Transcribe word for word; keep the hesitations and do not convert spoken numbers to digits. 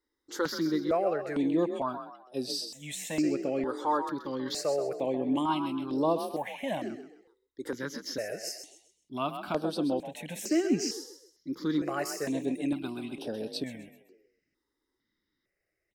trusting that y'all are doing your part as you sing with all your heart, with all your soul, with all your mind, and your love for Him. Because as it says, love covers a multitude of sins, including my sin of an inability to carry a tune.